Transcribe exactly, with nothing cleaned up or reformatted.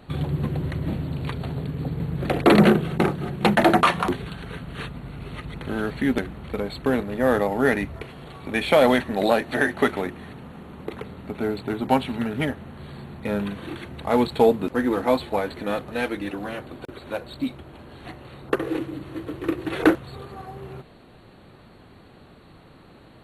There are a few that, that I spread in the yard already, so they shy away from the light very quickly. But there's there's a bunch of them in here, and I was told that regular houseflies cannot navigate a ramp that's that steep.